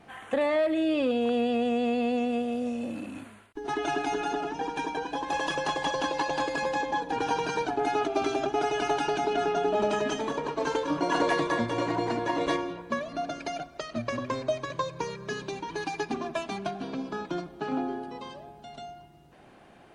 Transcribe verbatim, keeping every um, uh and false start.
Treli.